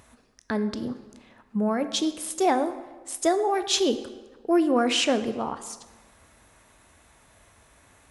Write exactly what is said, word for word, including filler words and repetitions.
Undo. More cheek still, still more cheek, or you are surely lost.